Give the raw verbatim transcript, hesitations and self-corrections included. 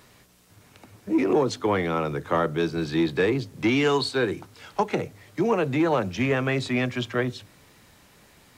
You know what's going on in the car business these days? Deal City. Okay, you want a deal on G M A C interest rates?